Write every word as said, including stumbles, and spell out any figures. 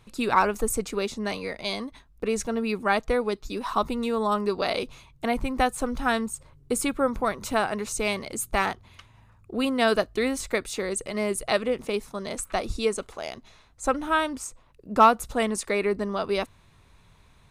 take you out of the situation that you're in, but he's going to be right there with you, helping you along the way. And I think that sometimes is super important to understand, is that we know that through the scriptures and his evident faithfulness that he has a plan. Sometimes God's plan is greater than what we have.